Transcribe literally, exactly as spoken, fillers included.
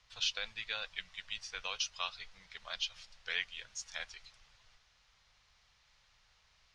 Sachverständiger im Gebiet der deutschsprachigen Gemeinschaft Belgiens tätig.